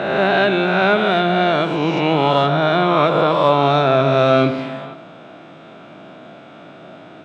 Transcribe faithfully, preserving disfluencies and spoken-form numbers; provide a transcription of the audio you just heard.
ألهمها فجورها وتقواها